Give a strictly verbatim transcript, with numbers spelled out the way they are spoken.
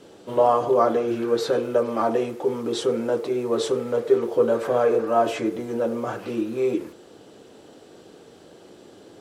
सल्लल्लाहु अलैहि वसल्लम अलैकुम बिसुन्नती व सुन्नतिल खुलफाइर राशिदीन अल महदीयीन।